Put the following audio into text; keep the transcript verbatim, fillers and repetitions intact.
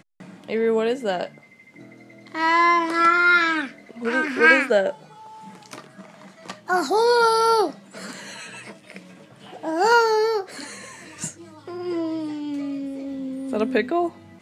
Avery, what is that? Uh, what, is, what is that? A hole. Is that a pickle?